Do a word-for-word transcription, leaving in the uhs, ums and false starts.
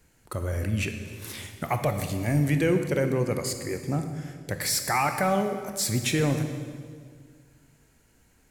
kavé rýže. No a pak v jiném videu, které bylo teda z května, tak skákal a cvičil.